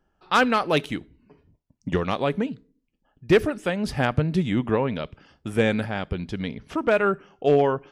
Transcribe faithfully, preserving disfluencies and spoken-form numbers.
I'm not like you. You're not like me. Different things happened to you growing up than happened to me, for better or